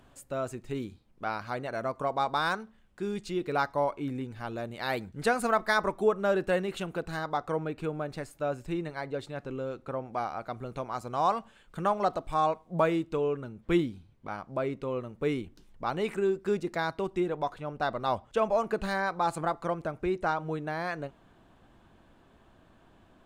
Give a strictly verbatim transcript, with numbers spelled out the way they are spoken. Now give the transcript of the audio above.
Manchester City បាទហើយអ្នកដែលរកគ្រាប់បាល់បានគឺជាកីឡាករ Erling Haaland នេះឯងអញ្ចឹងសម្រាប់ការប្រកួតនៅរាត្រីនេះខ្ញុំគិតថាបាទក្រុម Manchester City នឹងអាចយកឈ្នះទៅលើក្រុមបាទកាំភ្លើងធំ Arsenal ក្នុងលទ្ធផល3ទល់នឹង2បាទ3ទល់នឹង2បាទនេះគឺគឺជាការទស្សន៍ទាយរបស់ខ្ញុំតែប៉ុណ្ណោះចុងបងប្អូនគិតថាបាទសម្រាប់ក្រុមទាំងពីរតើមួយណានឹង